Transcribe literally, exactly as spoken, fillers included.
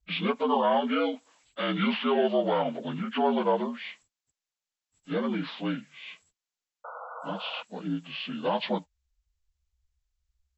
sniffing around you, and you feel overwhelmed. But when you join with others, the enemy flees. That's what you need to see. That's what